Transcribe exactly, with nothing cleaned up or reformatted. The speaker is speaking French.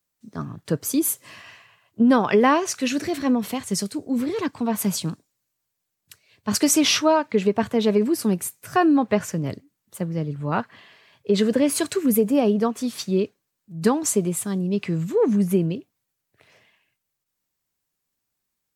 d'un top six. Non, là, ce que je voudrais vraiment faire, c'est surtout ouvrir la conversation. Parce que ces choix que je vais partager avec vous sont extrêmement personnels. Ça, vous allez le voir. Et je voudrais surtout vous aider à identifier dans ces dessins animés que vous, vous aimez,